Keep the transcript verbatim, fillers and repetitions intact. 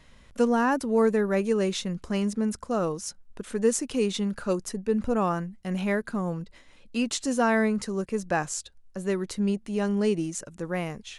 The lads wore their regulation plainsmen's clothes, but for this occasion coats had been put on and hair combed, each desiring to look his best, as they were to meet the young ladies of the ranch.